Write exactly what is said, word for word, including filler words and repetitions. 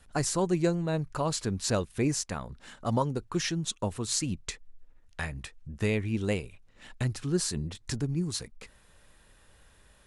I saw the young man cast himself face down among the cushions of a seat, and there he lay and listened to the music.